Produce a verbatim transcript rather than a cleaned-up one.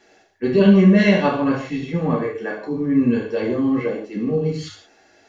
Le dernier maire avant la fusion avec la commune d'Hayange a été Maurice